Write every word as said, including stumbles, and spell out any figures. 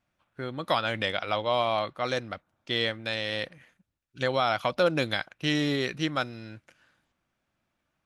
คือเมื่อก่อนตอนเด็กๆอ่ะเราก็ก็เล่นแบบเกมในเรียกว่าเคาน์เตอร์หนึ่งอ่ะที่ที่มัน